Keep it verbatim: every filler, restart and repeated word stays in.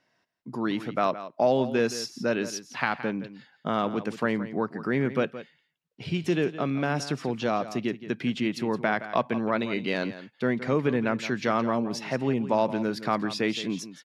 grief about all of this that has happened uh, with the framework agreement, but he did a, a masterful job to get the P G A Tour back up and running again during COVID, and I'm sure Jon Rahm was heavily involved in those conversations